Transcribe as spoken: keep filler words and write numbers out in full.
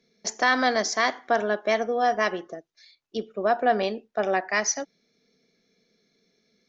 Està amenaçat per la pèrdua d'hàbitat i, probablement, per la caça.